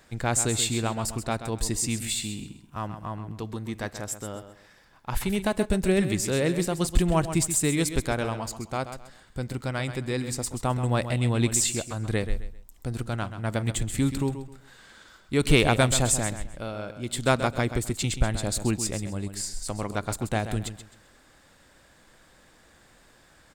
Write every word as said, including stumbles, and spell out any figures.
în casă și l-am ascultat obsesiv și am, am dobândit această afinitate pentru Elvis. Elvis a fost primul artist serios pe care l-am ascultat, pentru că înainte de Elvis ascultam numai Animal X și André. Pentru că nu aveam niciun filtru. E ok, aveam șase ani. Uh, e ciudat dacă ai peste cincisprezece ani și asculti Animal X. Sau mă rog, dacă ascultai atunci.